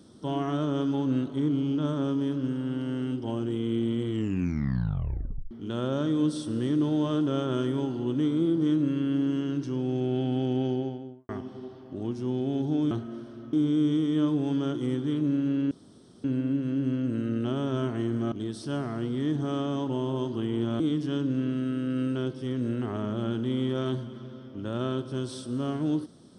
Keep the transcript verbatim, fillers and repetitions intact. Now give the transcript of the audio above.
طعام إلا من ضريع لا يسمن ولا يغني من جوع وجوه يومئذ ناعمة لسعيها راضية في جنة عالية لا تسمع